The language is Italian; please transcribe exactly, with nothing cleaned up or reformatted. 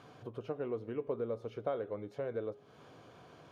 Tutto ciò che è lo sviluppo della società, le condizioni della